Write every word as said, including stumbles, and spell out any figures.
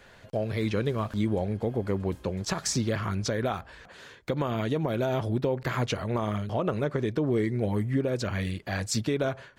放棄咗呢個以往嗰個嘅活動測試嘅限制啦。咁啊，因為咧好多家長啦，可能咧佢哋都會礙於咧就係誒自己咧